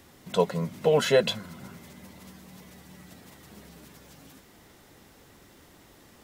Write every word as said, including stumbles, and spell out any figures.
talking bullshit.